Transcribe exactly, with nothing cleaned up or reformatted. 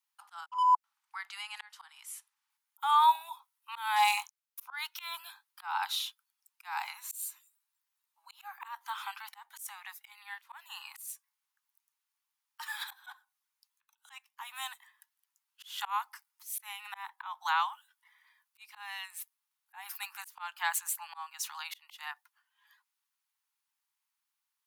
We're doing in our twenties. Oh my freaking gosh. Guys, we are at the hundredth episode of In Your twenties. Like, I'm in shock saying that out loud because I think this podcast is the longest relationship